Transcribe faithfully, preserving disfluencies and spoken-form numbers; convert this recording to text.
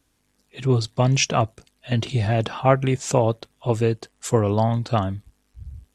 It was bunched up, and he had hardly thought of it for a long time.